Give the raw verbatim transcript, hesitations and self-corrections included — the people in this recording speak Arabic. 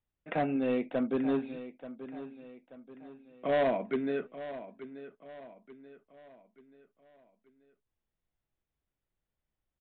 كان كان بالنسبة كان بالنسبة كان بالنسبة اه بالن اه بالن اه بالن اه بالن اه بالن